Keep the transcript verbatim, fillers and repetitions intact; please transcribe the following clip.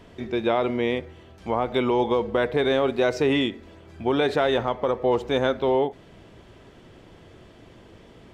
इंतज़ार में वहाँ के लोग बैठे रहे और जैसे ही बुल्ले शाह यहाँ पर पहुँचते हैं तो